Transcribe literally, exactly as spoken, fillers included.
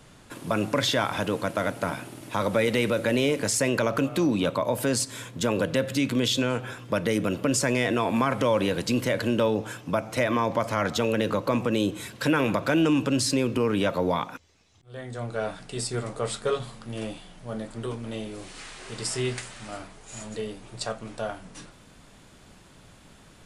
Ban persya hadu kata-kata. Harbay bakani ke sengkala kentu ya ke office jong ke deputy commissioner badai ban pensange no mardor ya ke jingte kendo bat the mau pathar jong ne ke company kenang bakan nem pensniu dor ya ke wa. Leng jong ka kisir korskal ni wane kendo meni E D C ma ande cap menta